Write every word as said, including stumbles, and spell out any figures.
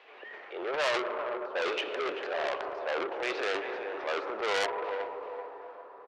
In your own, close your goods car, tell the police in, close the door.